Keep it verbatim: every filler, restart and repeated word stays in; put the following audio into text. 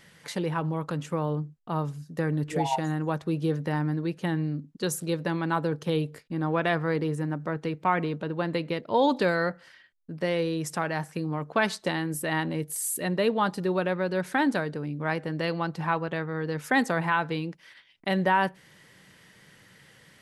actually have more control of their nutrition yes. and what we give them. And we can just give them another cake, you know, whatever it is in a birthday party. But when they get older, they start asking more questions, and it's, and they want to do whatever their friends are doing, right? And they want to have whatever their friends are having. And that